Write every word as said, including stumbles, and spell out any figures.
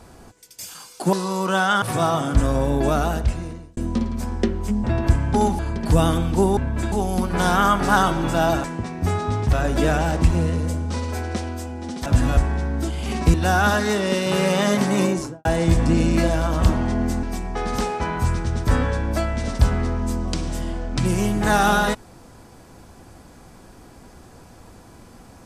Kuna mfano wake kwangu, kuna mamlaka yake, ila yeye ni zaidi ya. Nina